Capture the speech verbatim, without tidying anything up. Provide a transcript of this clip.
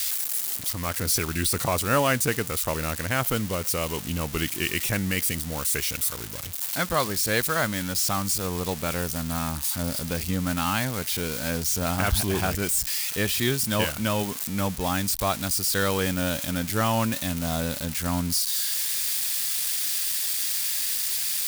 I'm not going to say reduce the cost of an airline ticket. That's probably not going to happen, but uh, but you know, but it, it can make things more efficient for everybody. And probably safer. I mean, this sounds a little better than uh, the human eye, which is uh, absolutely has its issues. No, yeah. no, no blind spot necessarily in a in a drone, and uh, a drone's